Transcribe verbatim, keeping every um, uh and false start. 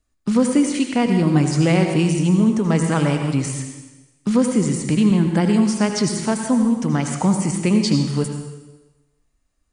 Vocês ficariam mais leves e muito mais alegres. Vocês experimentariam satisfação muito mais consistente em vocês.